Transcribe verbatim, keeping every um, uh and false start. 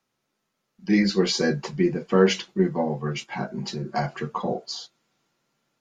These were said to be the first revolvers patented after Colt's.